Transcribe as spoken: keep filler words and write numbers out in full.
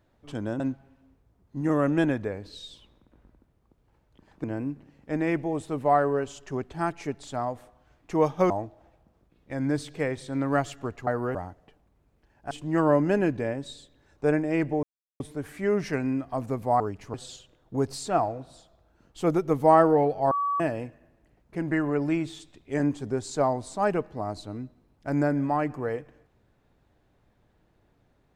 and neuraminidase. Enables the virus to attach itself to a host, in this case in the respiratory tract. As neuraminidase that enables the fusion of the virus with cells so that the viral R N A can be released into the cell cytoplasm and then migrate